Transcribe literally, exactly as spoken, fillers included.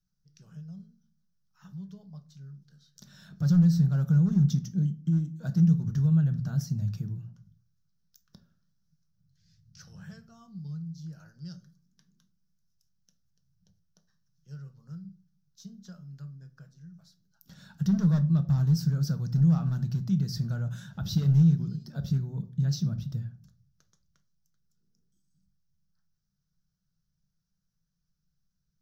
교회는 아무도 막지를 못했어요. 바전 레슨가라 그런 우유지 이 아텐도고 누가 말하면 다 쓰는 케부. 교회가 뭔지 알면 여러분은 진짜 응답 몇 가지를 받습니다. 아텐도가 말에 소리어서고 되는 아마는 게 띠데 생가라 앞시에 내고 앞시고 야심합시다.